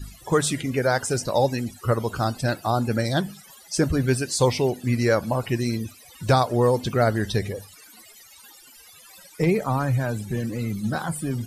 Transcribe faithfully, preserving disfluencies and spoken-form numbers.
Of course, you can get access to all the incredible content on demand. Simply visit social media marketing dot world to grab your ticket. A I has been a massive